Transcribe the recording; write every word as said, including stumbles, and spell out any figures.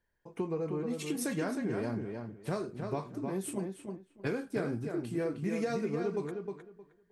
doktorlara böyle hiç kimse gelmiyor yani. yani. Ya, ya baktım en son, en son evet yani dedim ki ya biri geldi böyle bak